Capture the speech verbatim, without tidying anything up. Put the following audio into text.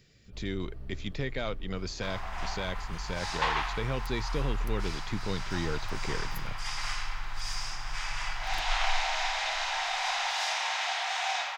to, if you take out, you know, the sack, the sacks and the sack yardage, they held, they still held Florida to two point three yards per carry. You know?